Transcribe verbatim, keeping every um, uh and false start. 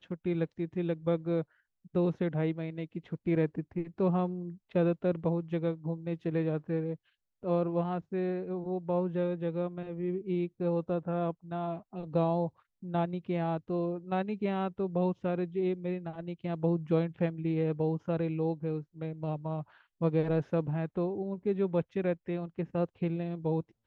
छुट्टी लगती थी, लगभग दो से ढाई महीने की छुट्टी रहती थी, तो हम ज़्यादातर बहुत जगह घूमने चले जाते थे। और वहाँ से वो बहुत जगह जगह में भी एक होता था अपना गांव, नानी के यहाँ। तो नानी के यहाँ तो बहुत सारे, जो ये मेरी नानी के यहाँ बहुत जॉइंट फैमिली है, बहुत सारे लोग हैं उसमें, मामा वगैरह सब हैं, तो उनके जो बच्चे रहते हैं उनके साथ खेलने में बहुत